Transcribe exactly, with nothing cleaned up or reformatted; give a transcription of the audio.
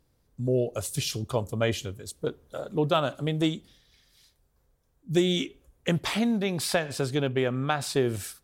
more official confirmation of this. But uh, Lord Dannatt, I mean, the the impending sense there's going to be a massive